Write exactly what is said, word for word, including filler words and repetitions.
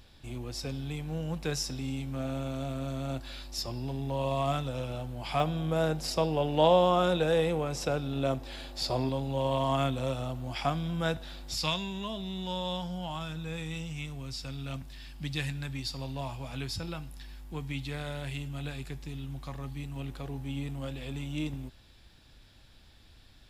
وسلموا تسليما صلى الله على محمد صلى الله عليه وسلم صلى الله على محمد صلى الله عليه وسلم بجاه النبي صلى الله عليه وسلم وبجاه ملائكة المقربين والكروبيين والعليين